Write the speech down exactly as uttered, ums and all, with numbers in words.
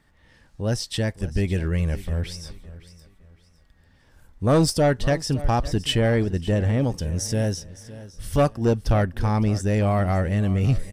Let's check the bigot arena first. Lone Star Texan pops a cherry with a dead Hamilton and says, fuck libtard commies, they are our enemy.